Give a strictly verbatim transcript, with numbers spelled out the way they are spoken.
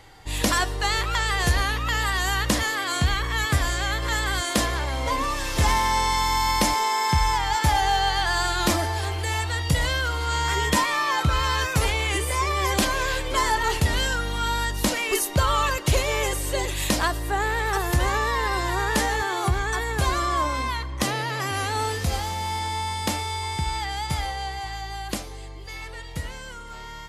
I found